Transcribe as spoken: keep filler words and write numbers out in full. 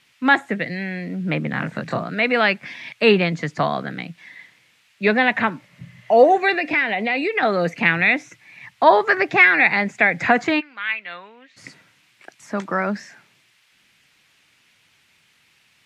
Must have been, maybe not a foot taller. Maybe like eight inches taller than me. You're going to come over the counter. Now, you know those counters. Over the counter and start touching my nose. That's so gross.